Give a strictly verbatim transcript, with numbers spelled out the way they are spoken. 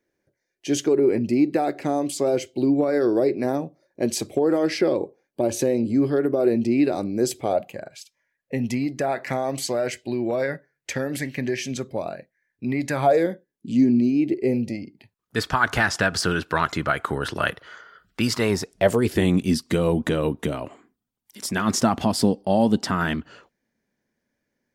Just go to Indeed.com slash Blue Wire right now and support our show by saying you heard about Indeed on this podcast. Indeed.com slash Blue Wire. Terms and conditions apply. Need to hire? You need Indeed. This podcast episode is brought to you by Coors Light. These days, everything is go, go, go. It's nonstop hustle all the time.